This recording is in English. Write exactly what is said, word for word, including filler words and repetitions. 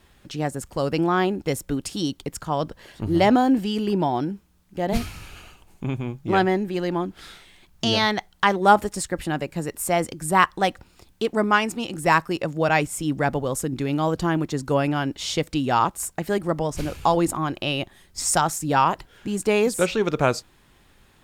She has this clothing line, this boutique. It's called mm-hmm. Lemon V Limon. Get it? mm-hmm. yeah. Lemon V Limon. And yeah. I love the description of it because it says exact like it reminds me exactly of what I see Rebel Wilson doing all the time, which is going on shifty yachts. I feel like Rebel Wilson is always on a sus yacht these days. Especially over the past